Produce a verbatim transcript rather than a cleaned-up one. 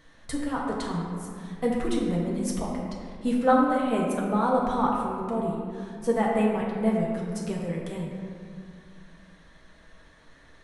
took out the tongues, and putting them in his pocket, he flung their heads a mile apart from the body, so that they might never come together again.